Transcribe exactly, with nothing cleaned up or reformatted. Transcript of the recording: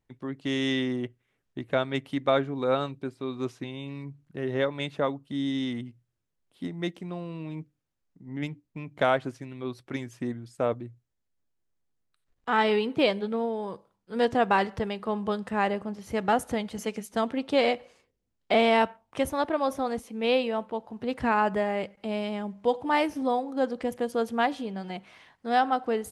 porque ficar meio que bajulando pessoas assim é realmente algo que, que meio que não en- me en- encaixa assim nos meus princípios, sabe? Ah, eu entendo. No, no meu trabalho também como bancária acontecia bastante essa questão, porque é, a questão da promoção nesse meio é um pouco complicada, é um pouco mais longa do que as pessoas imaginam, né? Não é uma coisa